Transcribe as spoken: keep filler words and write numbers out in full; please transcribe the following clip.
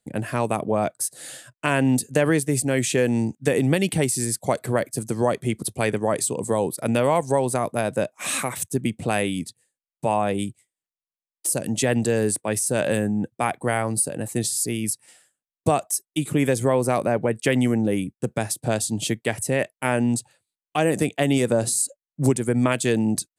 and how that works. And there is this notion that in many cases is quite correct of the right people to play the right sort of roles. And there are roles out there that have to be played by certain genders, by certain backgrounds, certain ethnicities. But equally, there's roles out there where genuinely the best person should get it. And I don't think any of us would have imagined